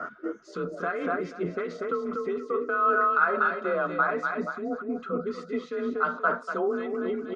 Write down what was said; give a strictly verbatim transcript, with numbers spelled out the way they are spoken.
Zurzeit ist die Festung Silberberg eine der meistbesuchten touristischen Attraktionen im